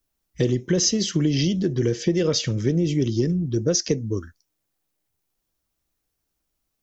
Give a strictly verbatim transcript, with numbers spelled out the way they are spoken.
Elle est placée sous l'égide de la Fédération vénézuélienne de basket-ball.